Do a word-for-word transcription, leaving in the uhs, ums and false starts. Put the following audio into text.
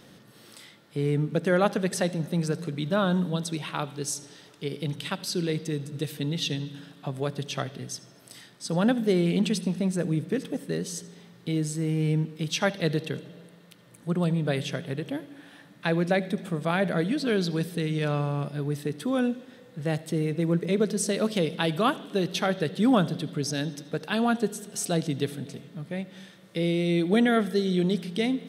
Um, but there are a lot of exciting things that could be done once we have this uh, encapsulated definition of what a chart is. So one of the interesting things that we've built with this is a, a chart editor. What do I mean by a chart editor? I would like to provide our users with a, uh, with a tool that uh, they will be able to say, okay, I got the chart that you wanted to present, but I want it slightly differently, okay? A winner of the unique game,